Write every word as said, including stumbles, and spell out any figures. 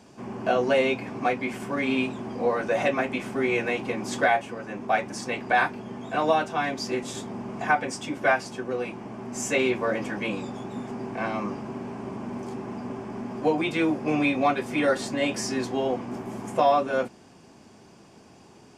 a leg might be free or the head might be free and they can scratch or then bite the snake back. And a lot of times it happens too fast to really save or intervene. Um, what we do when we want to feed our snakes is we'll thaw the